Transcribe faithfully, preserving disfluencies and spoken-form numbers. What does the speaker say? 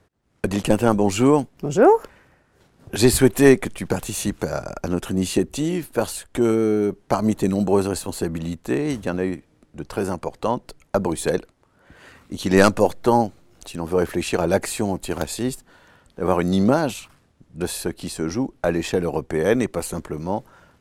Odile Quintin, bonjour. Bonjour. J'ai souhaité que tu participes à, à notre initiative parce que parmi tes nombreuses responsabilités, il y en a eu de très importantes à Bruxelles et qu'il est important, si l'on veut réfléchir à l'action antiraciste, d'avoir une image de ce qui se joue à l'échelle européenne et pas simplement